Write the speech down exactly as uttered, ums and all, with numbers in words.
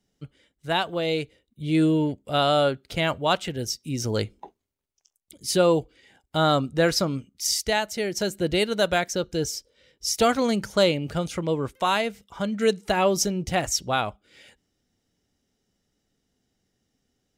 That way you uh, can't watch it as easily. So um, there's some stats here. It says the data that backs up this startling claim comes from over five hundred thousand tests. Wow.